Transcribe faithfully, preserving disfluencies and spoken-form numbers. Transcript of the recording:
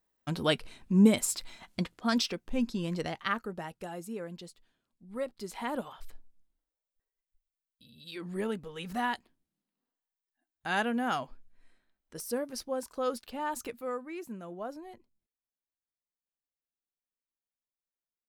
like missed and punched her pinky into that acrobat guy's ear and just ripped his head off. You really believe that? I don't know. The service was closed casket for a reason, though, wasn't it?